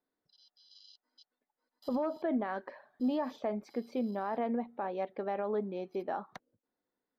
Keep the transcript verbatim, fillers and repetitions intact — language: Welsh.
Fodd bynnag, ni allent gytuno ar enwebau ar gyfer olynydd iddo.